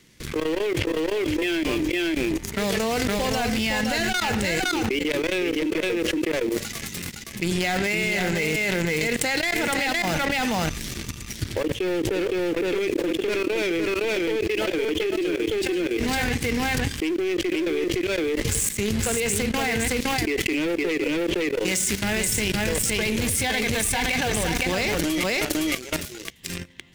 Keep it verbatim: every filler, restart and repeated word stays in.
Rodolfo, Damián. Rodolfo, Damián. ¿De dónde? Villaverde, Santiago, Santiago. Villaverde. El teléfono, mi amor, mi amor. ocho cero nueve, cinco diecinueve, cinco diecinueve, diecinueve seis dos. Bendiciones, que te saques Rodolfo, ¿eh?